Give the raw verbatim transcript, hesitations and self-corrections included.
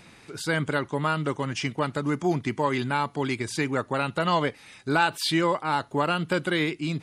sempre al comando con cinquantadue punti, poi il Napoli che segue a quarantanove, Lazio a quarantatré, Inter